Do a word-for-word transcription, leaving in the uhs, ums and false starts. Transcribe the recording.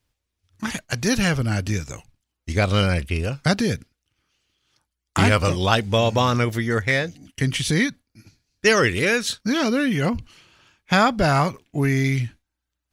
I, I did have an idea, though. You got an idea? I did. Do you I, have a light bulb on over your head? Can't you see it? There it is. Yeah, there you go. How about we